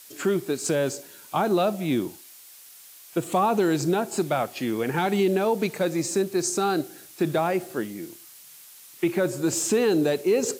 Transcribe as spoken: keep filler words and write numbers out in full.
truth that says, I love you. The Father is nuts about you. And how do you know? Because he sent his Son to die for you. Because the sin that is